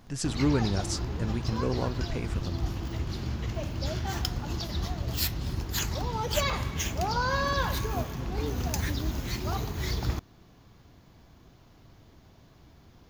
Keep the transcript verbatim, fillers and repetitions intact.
This is ruining us, and we can no longer pay for them.